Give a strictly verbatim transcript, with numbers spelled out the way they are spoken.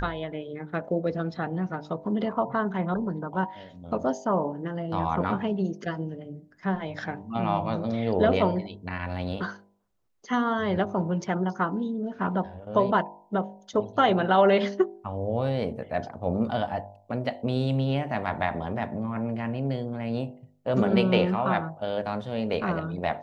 ไปอะไรอย่างเงี้ยค่ะ ครูประจำชั้นน่ะค่ะ เขาก็ไม่ได้เข้าข้างใคร เขาก็เหมือนแบบว่า เเขาก็ออ สอนอะไรสอเงี้ย นเขาเก็นาะ ให้ดีกันอะไร ใช่อืค่ะ มก็อืเราม ก็ต้องอยู่แล้วของ เรียนกันอีกนานอะไรงี้ ใช่ อืแล้วของคุม ณแชมป์ล่ะคะ มีไหมคะแบเบประวัย ติแบบชมี กต่อยเหมือนเราเลย? โอ๊ย แต่แต่แบบผม เอ่อ อาจ มันจะมี มีนะ แต่แบบ แบบเหมือนแบบงอนกันนิดหนึ่ง อะไรงี้ เออ อืเหมือนเดม ็ก ๆ เขาค่แบบ ะ เออ ตอนช่วงเด็ก คๆ อ่าจจะมีะ แบบ